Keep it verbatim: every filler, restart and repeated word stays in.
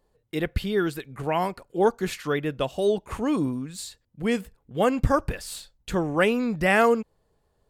it appears that Gronk orchestrated the whole cruise with one purpose: to rain down